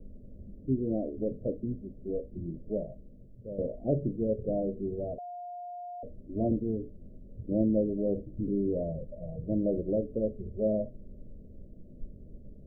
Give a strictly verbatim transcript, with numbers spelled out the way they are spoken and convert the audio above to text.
figuring out what technique is correct for you as well. So I suggest guys do a lot of lunges, one-legged work. You can do uh, uh, one-legged leg press as well.